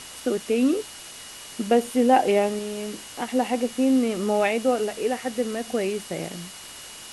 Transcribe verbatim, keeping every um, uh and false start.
والتاني. بس لا يعني احلى حاجة فيه ان مواعيده لا الى حد ما كويسة يعني.